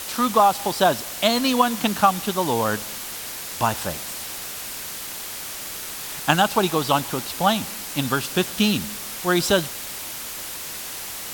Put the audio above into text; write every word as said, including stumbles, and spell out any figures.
True gospel says anyone can come to the Lord by faith. And that's what he goes on to explain in verse fifteen, where he says,